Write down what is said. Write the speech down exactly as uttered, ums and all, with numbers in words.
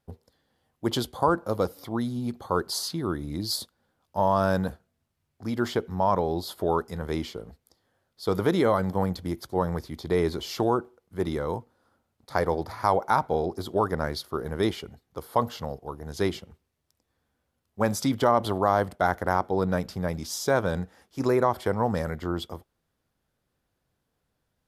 which is part of a three-part series on leadership models for innovation. So the video I'm going to be exploring with you today is a short video titled How Apple is Organized for Innovation, the Functional Organization. When Steve Jobs arrived back at Apple in nineteen ninety-seven, he laid off general managers of